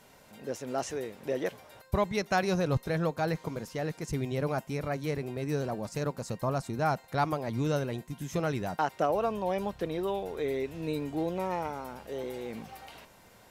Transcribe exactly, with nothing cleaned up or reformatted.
desenlace de, de ayer. Propietarios de los tres locales comerciales que se vinieron a tierra ayer en medio del aguacero que azotó la ciudad claman ayuda de la institucionalidad. Hasta ahora no hemos tenido eh, ninguna eh,